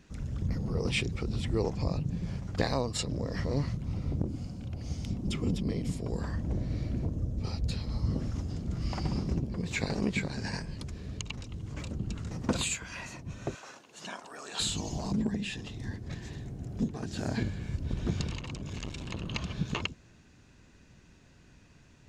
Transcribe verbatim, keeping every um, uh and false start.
I really should put this Gorilla Pod down somewhere, huh? That's what it's made for. But um, let me try. Let me try that. Let's try it. It's not really a solo operation here, but uh,